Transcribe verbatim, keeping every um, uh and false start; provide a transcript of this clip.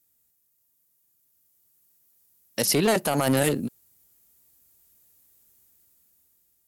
Decirle el tamaño del...